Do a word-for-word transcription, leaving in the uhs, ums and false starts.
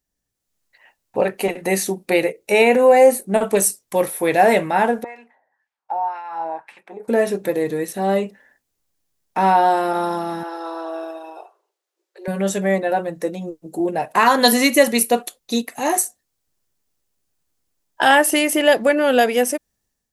Porque de superhéroes, no, pues por fuera de Marvel, ah, ¿qué película de superhéroes hay? Ah, no, no se me viene a la mente ninguna. Ah, no sé si te has visto Kick-Ass. Ah, sí, sí, la, bueno, la vi hace